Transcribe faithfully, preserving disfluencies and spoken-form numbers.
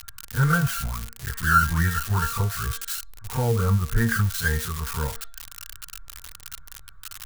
An immense one, if we are to believe the horticulturists, who call them the patron saints of the frog.